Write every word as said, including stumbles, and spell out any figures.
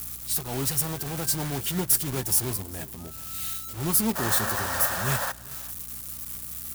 人がお医者さんの友達のもう火のつき具合ってすごいですもんね。やっぱもうものすごくおいしいところですからね。